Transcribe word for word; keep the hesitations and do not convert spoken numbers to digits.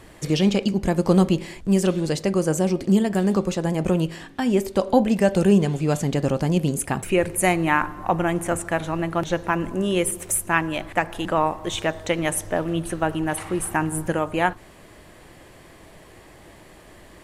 zwierzęcia i uprawy konopi. Nie zrobił zaś tego za zarzut nielegalnego posiadania broni, a jest to obligatoryjne, mówiła sędzia Dorota Niewińska. Twierdzenia obrońcy oskarżonego, że pan nie jest w stanie takiego świadczenia spełnić z uwagi na swój stan zdrowia,